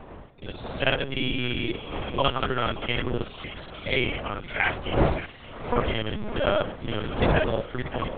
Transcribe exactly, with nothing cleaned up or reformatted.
you know, seventy, one hundred on canvas, eight on tracking for him, and uh, you know, he had a little three point